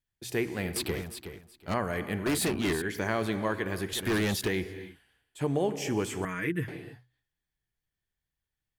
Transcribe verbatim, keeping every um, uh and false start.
State landscape. All right. In recent years, the housing market has experienced a tumultuous ride.